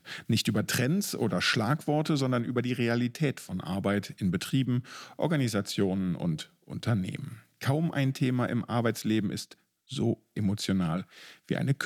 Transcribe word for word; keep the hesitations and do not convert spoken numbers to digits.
Nicht über Trends oder Schlagworte, sondern über die Realität von Arbeit in Betrieben, Organisationen und Unternehmen. Kaum ein Thema im Arbeitsleben ist so emotional wie eine